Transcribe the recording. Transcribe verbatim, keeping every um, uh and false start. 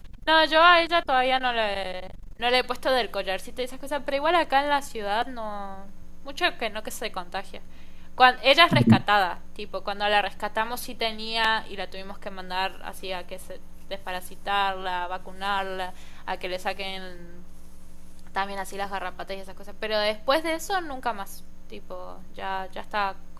No, yo a ella todavía no le, no le he puesto del collarcito y esas cosas, pero igual acá en la ciudad no... Mucho que no que se contagia. Cuando, ella es rescatada, tipo, cuando la rescatamos sí tenía y la tuvimos que mandar así a que se desparasitarla, vacunarla, a que le saquen también así las garrapatas y esas cosas. Pero después de eso nunca más, tipo, ya, ya está